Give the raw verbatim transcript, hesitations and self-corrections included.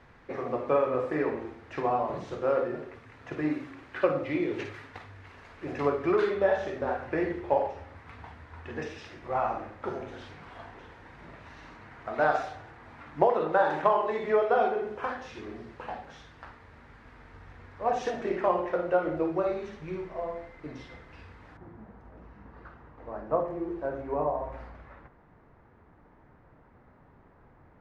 from the Burma field to our suburbia, to be congealed into a gluey mess in that big pot, deliciously brown and gorgeously hot. Alas, modern man can't leave you alone and packs you in packs. I simply can't condone the ways you are instant. I love you as you are.